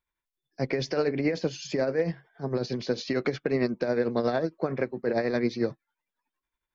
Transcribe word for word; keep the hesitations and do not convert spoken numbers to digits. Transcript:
Aquesta alegria s'associava amb la sensació que experimentava el malalt quan recuperava la visió.